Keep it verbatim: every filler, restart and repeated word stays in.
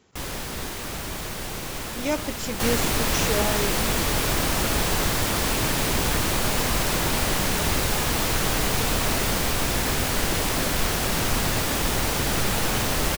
я по тебе скучаю.